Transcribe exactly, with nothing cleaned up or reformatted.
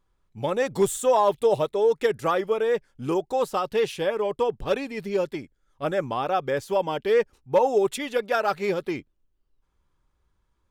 મને ગુસ્સો આવતો હતો કે ડ્રાઈવરે લોકો સાથે શેર ઓટો ભરી દીધી હતી અને મારા બેસવા માટે બહુ ઓછી જગ્યા રાખી હતી.